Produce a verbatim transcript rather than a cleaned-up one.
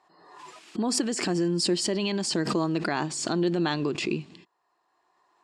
Most of his cousins were sitting in a circle on the grass under the mango tree.